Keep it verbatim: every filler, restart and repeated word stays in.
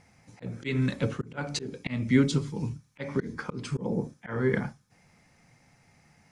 had been a productive and beautiful agricultural area.